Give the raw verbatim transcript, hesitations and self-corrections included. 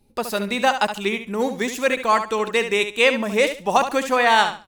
ਪਸੰਦੀਦਾ ਐਥਲੀਟ ਨੂੰ ਵਿਸ਼ਵ ਰਿਕਾਰਡ ਤੋੜਦੇ ਦੇਖ ਕੇ ਮਹੇਸ਼ ਬਹੁਤ ਖੁਸ਼ ਹੋਇਆ।